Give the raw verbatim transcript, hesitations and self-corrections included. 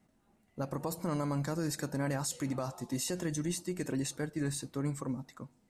La proposta non ha mancato di scatenare aspri dibattiti sia tra i giuristi che tra gli esperti del settore informatico.